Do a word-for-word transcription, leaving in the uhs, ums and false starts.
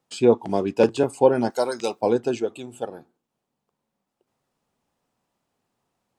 La gestió com a habitatge foren a càrrec del paleta Joaquim Ferrer.